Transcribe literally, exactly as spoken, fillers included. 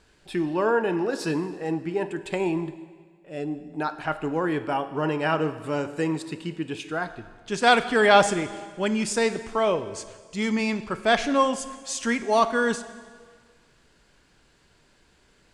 to learn and listen and be entertained and not have to worry about running out of uh, things to keep you distracted. Just out of curiosity, when you say the pros, do you mean professionals, streetwalkers,